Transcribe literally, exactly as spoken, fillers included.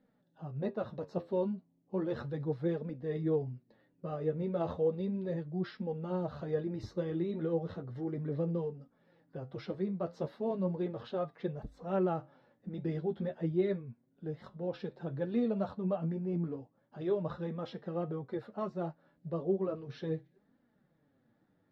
המתח בצפון הולך וגובר מדי יום. בימים האחרונים נהרגו שמונה חיילים ישראלים לאורך הגבול עם לבנון. והתושבים בצפון אומרים עכשיו, כשנסראללה מביירות מאיים לכבוש את הגליל, אנחנו מאמינים לו. היום אחרי מה שקרה בעוקף עזה, ברור לנו